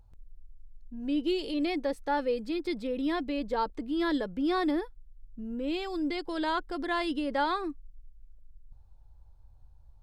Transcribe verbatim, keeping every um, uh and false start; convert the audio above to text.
मिगी इ'नें दस्तावेजें च जेह्ड़ियां बेजाबतगियां लब्भियां न, में उं'दे कोला घबराई गेदा आं।